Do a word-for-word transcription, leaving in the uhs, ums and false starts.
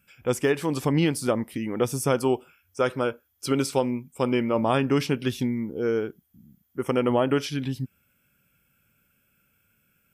das Geld für unsere Familien zusammenkriegen. Und das ist halt so, sag ich mal, zumindest von von dem normalen durchschnittlichen, äh, von der normalen durchschnittlichen